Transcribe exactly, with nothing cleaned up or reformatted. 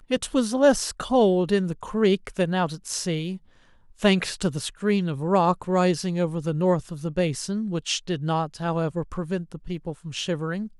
It was less cold in the creek than out at sea, thanks to the screen of rock rising over the north of the basin, which did not, however, prevent the people from shivering.